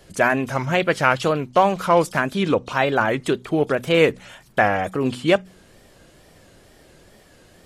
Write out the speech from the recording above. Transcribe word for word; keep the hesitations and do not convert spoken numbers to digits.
จันทำให้ประชาชนต้องเข้าสถานที่หลบภัยหลายจุดทั่วประเทศแต่กรุงเคียฟ